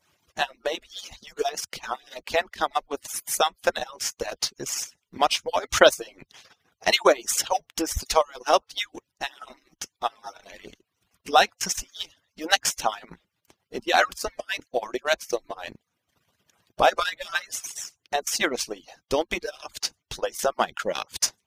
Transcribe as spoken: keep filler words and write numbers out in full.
And maybe you guys can, can come up with something else that is much more impressive. Anyways, hope this tutorial helped you, and I'd like to see you next time in the Ironstone mine or the Redstone mine. Bye bye guys, and seriously, don't be daft, play some Minecraft.